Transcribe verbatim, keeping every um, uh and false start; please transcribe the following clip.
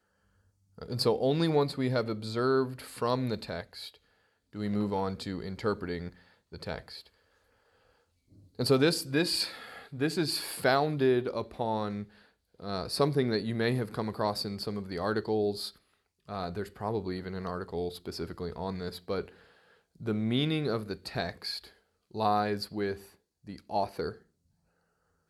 And so only once we have observed from the text do we move on to interpreting the text. And so this this this is founded upon uh, something that you may have come across in some of the articles. Uh, there's probably even an article specifically on this, but the meaning of the text lies with the author.